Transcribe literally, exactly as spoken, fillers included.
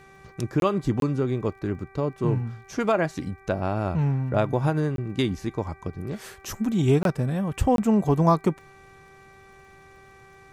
그런 기본적인 것들부터 좀 음. 출발할 수 있다라고 음. 하는 게 있을 것 같거든요. 충분히 이해가 되네요. 초, 중, 고등학교